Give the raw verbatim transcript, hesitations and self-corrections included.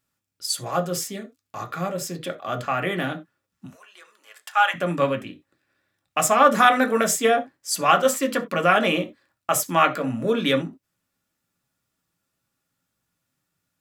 स्वादस्य, आकारस्य च आधारेण मूल्यं निर्धारितं भवति। असाधारणगुणस्य, स्वादस्य च प्रदाने अस्माकं मूल्यं